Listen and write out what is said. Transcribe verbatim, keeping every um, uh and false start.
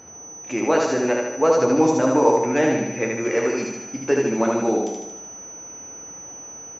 Okay, what's the what's the most number of durian have you ever eat, eaten in one go?